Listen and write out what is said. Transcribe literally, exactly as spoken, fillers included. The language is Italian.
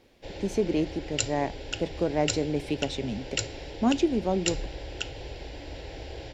i segreti per, per correggerle efficacemente. Ma oggi vi voglio